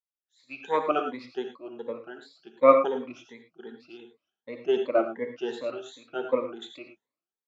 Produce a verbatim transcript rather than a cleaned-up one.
Srikakulam district ఉంది కదా friends, Srikakulam district గురించి అయితే ఇక్కడ అప్డేట్ చేశారు. శ్రీకాకుళం డిస్టిక్